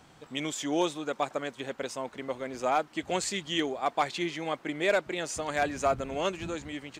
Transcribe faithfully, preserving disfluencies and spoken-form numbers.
minucioso do Departamento de Repressão ao Crime Organizado, que conseguiu, a partir de uma primeira apreensão realizada no ano de dois mil e vinte e